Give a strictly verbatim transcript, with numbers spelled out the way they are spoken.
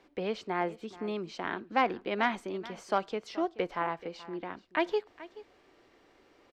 بهش نزدیک نمیشم، ولی به محض اینکه ساکت شد به طرفش میرم. اگه